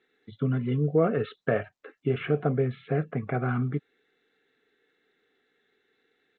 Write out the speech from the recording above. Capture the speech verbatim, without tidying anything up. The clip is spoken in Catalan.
d'una llengua es perd, i això també és cert en cada àmbit.